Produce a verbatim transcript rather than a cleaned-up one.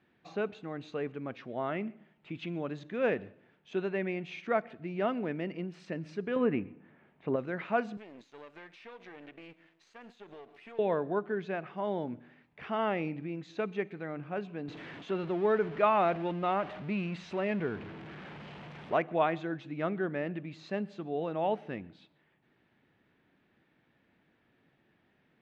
gossips, nor enslaved to much wine, teaching what is good, so that they may instruct the young women in sensibility, to love their husbands, to love their children, to be sensible, pure, workers at home, kind, being subject to their own husbands, so that the word of God will not be slandered. Likewise, urge the younger men to be sensible in all things.